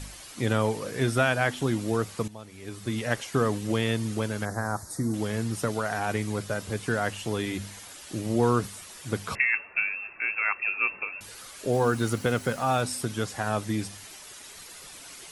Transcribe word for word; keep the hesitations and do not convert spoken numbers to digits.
You know, is that actually worth the money? Is the extra win, win and a half, two wins that we're adding with that pitcher actually worth the cost? Or does it benefit us to just have these